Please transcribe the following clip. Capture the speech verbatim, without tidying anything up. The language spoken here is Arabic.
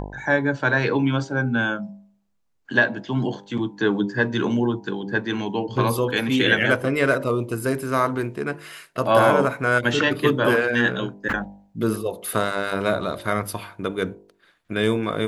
حاجه، فلاقي امي مثلا لا بتلوم اختي وت... وتهدي الامور وت... وتهدي الموضوع وخلاص بالظبط. وكأن شيء في لم عيلة يكن. تانية لا، طب انت ازاي تزعل بنتنا؟ طب تعالى ده اه، احنا خد مشاكل خد بقى وخناق آه، وبتاع. بالظبط. فلا لا فعلا صح ده بجد. ده يوم